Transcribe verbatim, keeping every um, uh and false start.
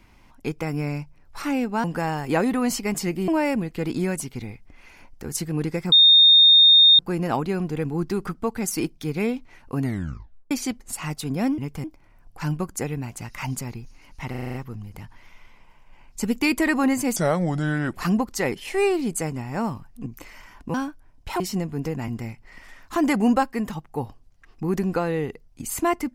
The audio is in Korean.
이 땅에 화해와 뭔가 여유로운 시간 즐기 평화의 물결이 이어지기를, 또 지금 우리가 겪고 있는 어려움들을 모두 극복할 수 있기를 오늘 칠십사 주년 광복절을 맞아 간절히 바라봅니다. 자, 빅데이터를 보는 세상, 오늘 광복절 휴일이잖아요. 뭐 평시는 분들 많은데 헌데 문 밖은 덥고 모든 걸 스마트폰